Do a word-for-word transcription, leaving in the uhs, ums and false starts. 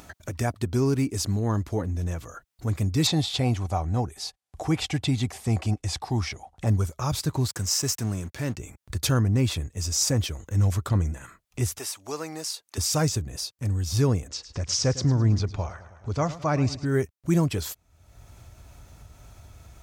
Adaptability is more important than ever. When conditions change without notice, quick strategic thinking is crucial. And with obstacles consistently impending, determination is essential in overcoming them. It's this willingness, decisiveness, and resilience that sets Marines apart. With our fighting spirit, we don't just